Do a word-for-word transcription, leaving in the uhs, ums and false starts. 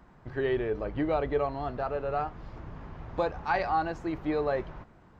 created, like, you got to get on one, da da da da. But I honestly feel like